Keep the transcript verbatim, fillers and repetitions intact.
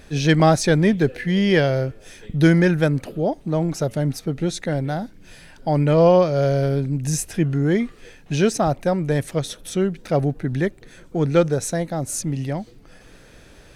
J'ai mentionné depuis euh, deux mille vingt-trois, donc ça fait un petit peu plus qu'un an. On a euh, distribué, juste en termes d'infrastructures et de travaux publics, au-delà de cinquante-six millions.